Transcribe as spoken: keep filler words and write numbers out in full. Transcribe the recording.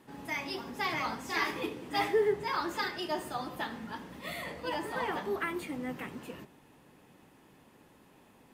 再一再往下，再再往上一个手掌吧，一个手掌。会有不安全的感觉。